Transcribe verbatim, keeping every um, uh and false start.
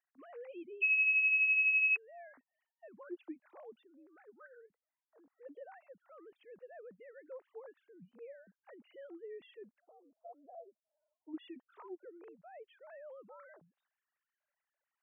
My lady, I once recalled to me my word, and said that I had promised her that I would never go forth from here until there should come some knight who should conquer me by trial of arms.